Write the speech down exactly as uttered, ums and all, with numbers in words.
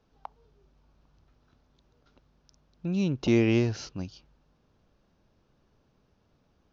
неинтересный